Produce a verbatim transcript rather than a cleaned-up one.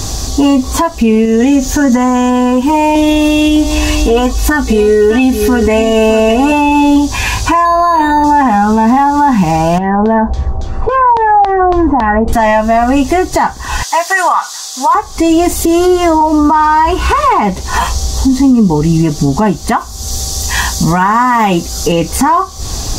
It's a beautiful day. It's a beautiful day. Hello, hello, hello, hello, hello. That is a very good job. Everyone, what do you see on my head? 선생님 머리 위에 뭐가 있죠? Right, it's a